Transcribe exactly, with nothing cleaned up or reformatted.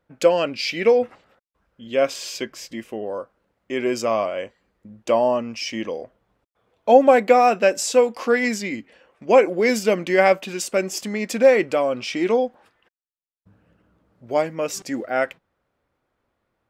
Don Cheadle? Yes, sixty-four. It is I, Don Cheadle. Oh my god, that's so crazy! What wisdom do you have to dispense to me today, Don Cheadle? Why must you act